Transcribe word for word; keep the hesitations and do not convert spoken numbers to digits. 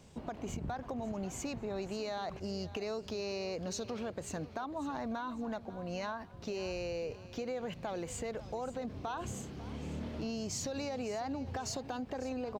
Participar como municipio hoy día, y creo que nosotros representamos además una comunidad que quiere restablecer orden, paz y solidaridad en un caso tan terrible